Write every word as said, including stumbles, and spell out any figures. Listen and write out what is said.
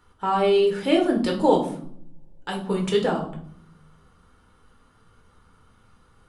I haven't a cough, I pointed out.